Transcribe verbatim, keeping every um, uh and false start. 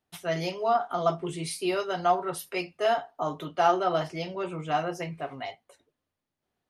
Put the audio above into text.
nostra llengua en la posició de nou respecte al total de les llengües usades a Internet.